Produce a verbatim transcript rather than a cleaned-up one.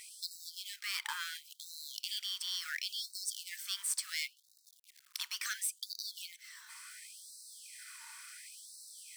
little bit of E A D D or any of those other things to it, it becomes E.